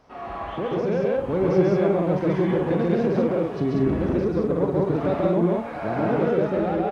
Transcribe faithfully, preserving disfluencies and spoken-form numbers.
Puede ser, puede ser una estación pertenece a ese deporte espectáculo, la manera de estar